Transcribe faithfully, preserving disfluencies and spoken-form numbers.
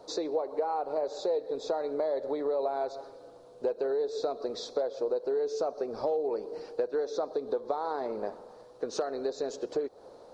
see what God has said concerning marriage, we realize that there is something special, that there is something holy, that there is something divine concerning this institution.